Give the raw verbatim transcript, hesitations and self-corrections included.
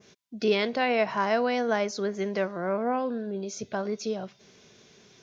The entire highway lies within the rural municipality of